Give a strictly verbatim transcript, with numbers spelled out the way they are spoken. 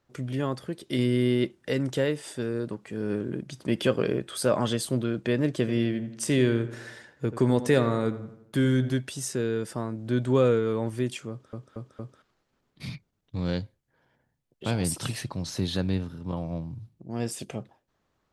publié un truc et N K F, euh, donc euh, le beatmaker et tout ça, ingé son de P N L, qui avait, tu sais, euh, euh, commenté un deux, deux pistes, euh, enfin deux doigts euh, en V, tu vois. Ouais. Ouais, Genre, mais le truc, c'est c'est qu'on sait jamais vraiment. ouais, c'est pas.